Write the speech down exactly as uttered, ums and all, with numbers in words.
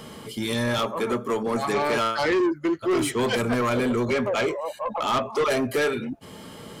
किए हैं, आपके तो प्रोमोट देखे, बिल्कुल शो करने वाले लोग हैं भाई, आप तो एंकर